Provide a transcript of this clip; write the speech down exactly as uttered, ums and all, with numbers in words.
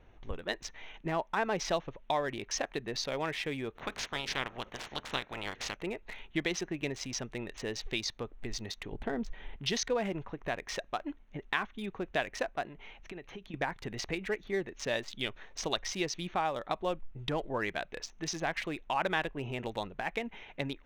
load events. Now, I myself have already accepted this, so I want to show you a quick screenshot of what this looks like when you're accepting it. You're basically going to see something that says Facebook Business Tool Terms. Just go ahead and click that accept button, and after you click that accept button, it's going to take you back to this page right here that says, you know, select C S V file or upload. Don't worry about this. This is actually automatically handled on the back end, and the